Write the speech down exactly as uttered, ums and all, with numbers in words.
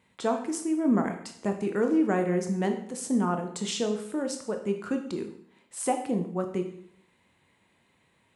Jocussly remarked that the early writers meant the sonata to show first what they could do, second what they